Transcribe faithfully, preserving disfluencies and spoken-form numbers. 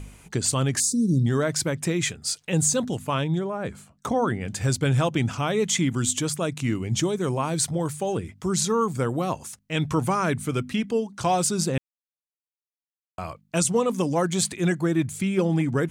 Focus on exceeding your expectations and simplifying your life. Corient has been helping high achievers just like you enjoy their lives more fully, preserve their wealth, and provide for the people, causes, and as one of the largest integrated fee-only